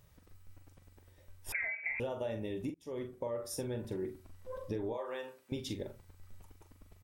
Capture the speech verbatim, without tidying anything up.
Fue enterrada en el Detroit Park Cemetery de Warren, Míchigan.